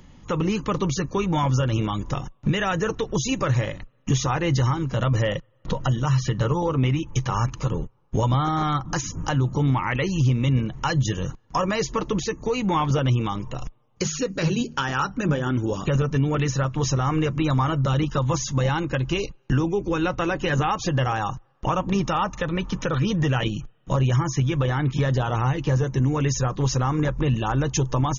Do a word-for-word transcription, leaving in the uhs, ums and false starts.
तबलीग पर तुमसे कोई मुआवजा नहीं मांगता। मेरा अजर तो उसी पर है जो सारे जहान का रब है। तो अल्लाह से डरो और मेरी इताअत करो। वमा अस्अलुकुम अलैहि मिन अज्र, और मैं इस पर तुमसे कोई मुआवजा नहीं मांगता। इससे पहली आयात में बयान हुआ कि हज़रत नूह अलैहिस्सलाम ने अपनी अमानतदारी का वस्फ बयान करके लोगों को अल्लाह ताला के अजाब से डराया और अपनी इताअत करने की तरगीब दिलाई। और यहाँ से ये बयान किया जा रहा है कि हज़रत नूह अलैहिस्सलाम ने अपने लालच और तमा